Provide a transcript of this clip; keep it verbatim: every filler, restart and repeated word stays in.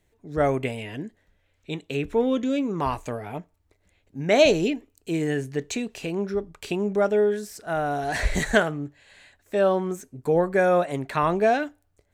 Rodan. In April, we're doing Mothra. May is the two King King Brothers uh, um, films, Gorgo and Konga.